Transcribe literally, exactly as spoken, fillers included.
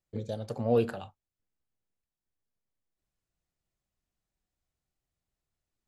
みたいなとこも多いから。